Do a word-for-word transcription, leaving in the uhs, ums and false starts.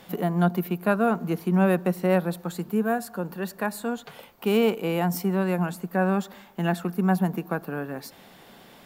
Han notificado diecinueve P C Rs positivas con tres casos que eh, han sido diagnosticados en las últimas veinticuatro horas.